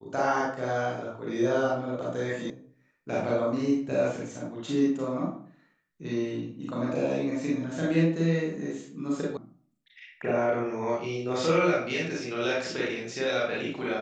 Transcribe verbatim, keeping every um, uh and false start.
butaca, la oscuridad, ¿no? La pantalla gi las palomitas, el sanguchito, ¿no? Y y comentar ahí en el cine, ¿no? Ese ambiente es no se puede. Claro, no, y no solo el ambiente, sino la experiencia de la película.